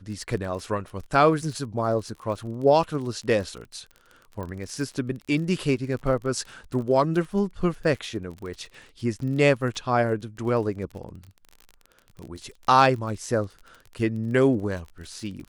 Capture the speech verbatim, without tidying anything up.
These canals run for thousands of miles across waterless deserts, forming a system and indicating a purpose, the wonderful perfection of which he is never tired of dwelling upon, but which I myself can nowhere perceive.